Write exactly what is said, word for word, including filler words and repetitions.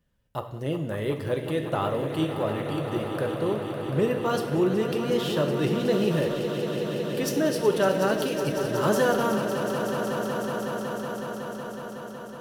अपने नए घर के तारों की क्वॉलिटी देखकर तो मेरे पास बोलने के लिए शब्द ही नहीं है। किसने सोचा था कि इतना ज़्यादा